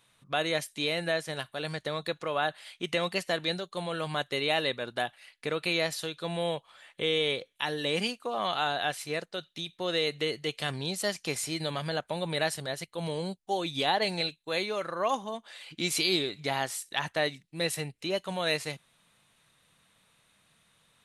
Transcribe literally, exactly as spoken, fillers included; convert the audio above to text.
varias tiendas en las cuales me tengo que probar y tengo que estar viendo como los materiales, ¿verdad? Creo que ya soy como eh, alérgico a, a cierto tipo de, de, de camisas que sí, nomás me la pongo, mira, se me hace como un collar en el cuello rojo y sí, ya s- hasta me sentía como desesperado